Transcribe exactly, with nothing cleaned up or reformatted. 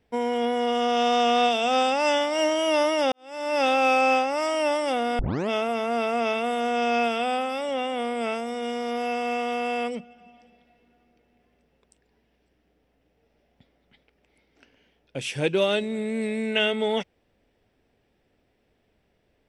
أشهد أن محمد